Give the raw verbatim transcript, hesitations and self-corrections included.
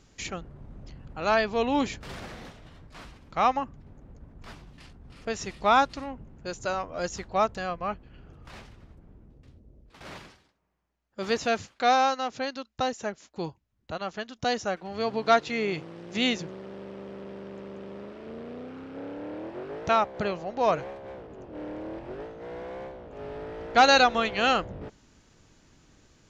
Olha lá, Evolution. Calma. Foi S quatro. S quatro, né, amor? Vou ver se vai ficar na frente do Taysak. Ficou. Tá na frente do Taysak. Vamos ver o Bugatti Visio. Tá, preso. Vambora. Galera, amanhã